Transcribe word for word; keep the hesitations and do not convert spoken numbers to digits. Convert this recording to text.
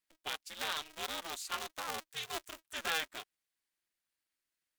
ପାଚିଲା ଆମ୍ବର ରସାଳତା ଅତୀବ ତୃପ୍ତିଦାୟକ।